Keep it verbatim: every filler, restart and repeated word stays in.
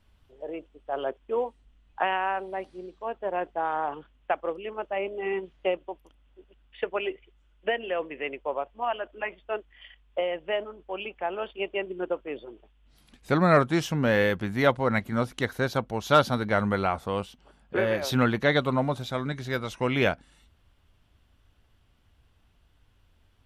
ρήψης αλατιού, αλλά γενικότερα τα, τα προβλήματα είναι σε, σε πολύ, δεν λέω μηδενικό βαθμό, αλλά τουλάχιστον ε, δένουν πολύ καλώς γιατί αντιμετωπίζονται. Θέλουμε να ρωτήσουμε, επειδή από ανακοινώθηκε χθες από εσάς, αν δεν κάνουμε λάθος, ε, συνολικά για τον νομό Θεσσαλονίκης και για τα σχολεία.